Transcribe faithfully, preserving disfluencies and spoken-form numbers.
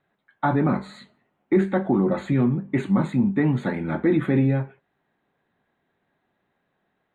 Además, esta coloración es más intensa en la periferia